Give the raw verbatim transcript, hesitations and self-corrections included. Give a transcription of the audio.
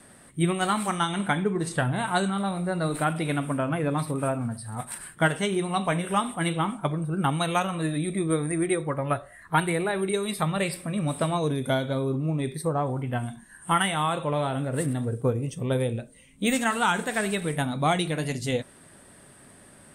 இவங்க தான் பண்ணாங்கன்னு கண்டுபிடிச்சிட்டாங்க. அதனால வந்து அந்த கார்த்திக் என்ன பண்ணுறாருன்னா இதெல்லாம் சொல்கிறாருன்னு நினச்சா கடைசியாக இவங்களாம் பண்ணியிருக்கலாம் பண்ணிக்கலாம் அப்படின்னு சொல்லி நம்ம எல்லோரும் நம்ம யூடியூப்பில் வந்து வீடியோ போட்டோம்ல அந்த எல்லா வீடியோவையும் சம்மரைஸ் பண்ணி மொத்தமாக ஒரு க ஒரு மூணு எபிசோடாக ஓட்டிட்டாங்க. ஆனால் யார் கொலைகாரங்கிறத இன்னும் இப்போ வரைக்கும் சொல்லவே இல்லை. இதுக்கு நடுவில் அடுத்த கதைக்கே போயிட்டாங்க. பாடி கிடச்சிருச்சு.